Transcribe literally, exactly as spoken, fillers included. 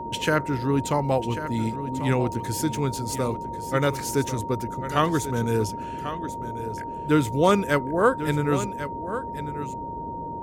chapter is really talking about with the, you know, with the constituents and stuff, or not the constituents, but the congressman is, there's one at work, and then there's one at work, and then there's